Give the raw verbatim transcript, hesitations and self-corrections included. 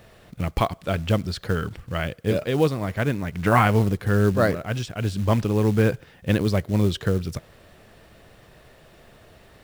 and I popped, I jumped this curb, right? It, yeah. it wasn't like, I didn't like drive over the curb. Right. I just, I just bumped it a little bit, and it was like one of those curbs that's like,